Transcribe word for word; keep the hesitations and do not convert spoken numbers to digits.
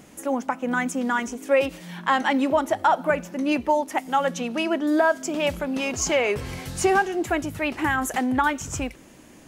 launched back in nineteen ninety-three, um, and you want to upgrade to the new ball technology, we would love to hear from you too. two hundred and twenty-three pounds and ninety-two